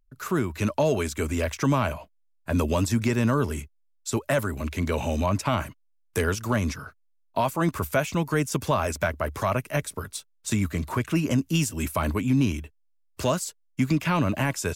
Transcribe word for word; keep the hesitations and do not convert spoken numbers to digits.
crew can always go the extra mile, and the ones who get in early so everyone can go home on time. There's Grainger, offering professional-grade supplies backed by product experts so you can quickly and easily find what you need. Plus, you can count on access